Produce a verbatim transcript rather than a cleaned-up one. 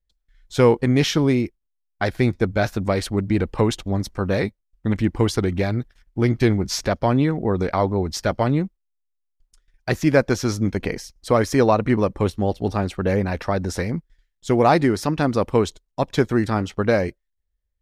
So initially, I think the best advice would be to post once per day. And if you post it again, LinkedIn would step on you, or the algo would step on you. I see that this isn't the case. So I see a lot of people that post multiple times per day, and I tried the same. So what I do is sometimes I'll post up to three times per day.